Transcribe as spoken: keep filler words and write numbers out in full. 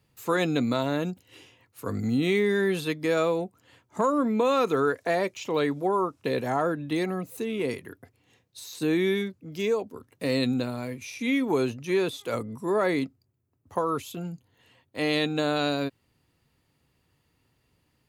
friend of mine from years ago. Her mother actually worked at our dinner theater, Sue Gilbert, and uh, she was just a great person. And uh,